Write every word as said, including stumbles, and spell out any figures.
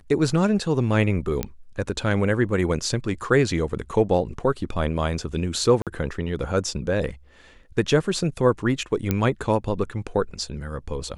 It was not until the mining boom, at the time when everybody went simply crazy over the cobalt and porcupine mines of the new silver country near the Hudson Bay, that Jefferson Thorpe reached what you might call public importance in Mariposa.